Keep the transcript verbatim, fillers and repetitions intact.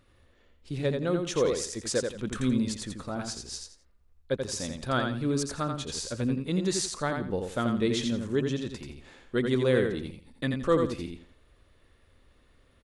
He had no choice except between these two classes. At the same time, he was conscious of an indescribable foundation of rigidity, regularity, and probity